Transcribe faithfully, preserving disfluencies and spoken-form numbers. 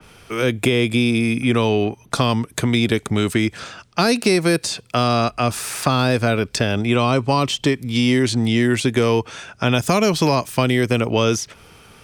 a gaggy, you know, com- comedic movie. I gave it uh, a five out of ten. You know, I watched it years and years ago, and I thought it was a lot funnier than it was.